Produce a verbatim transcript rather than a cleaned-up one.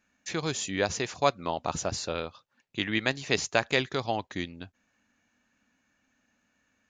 fut reçu assez froidement par sa sœur, qui lui manifesta quelque rancune.